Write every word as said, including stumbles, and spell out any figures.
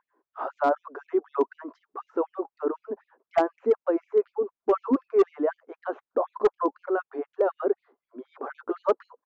हजारो गरीब लोकांची फसवणूक करून त्यांचे पैसे घेऊन पळून गेलेल्या एका स्टॉक ब्रोकरला भेटल्यावर मी भडकलो होतो.